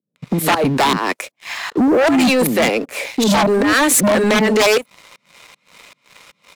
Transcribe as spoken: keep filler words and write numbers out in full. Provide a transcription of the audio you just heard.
fight back. What do you think? Should mask mandate